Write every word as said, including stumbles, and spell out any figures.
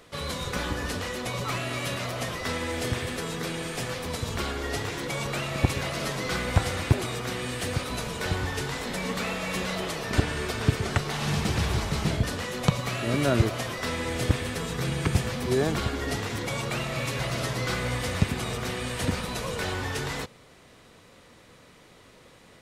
Bien, Alex. Bien.